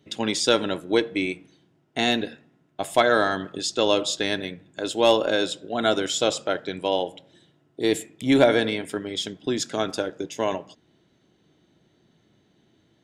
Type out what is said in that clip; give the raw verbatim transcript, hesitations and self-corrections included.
twenty-seven of Whitby, and a firearm is still outstanding, as well as one other suspect involved. If you have any information, please contact the Toronto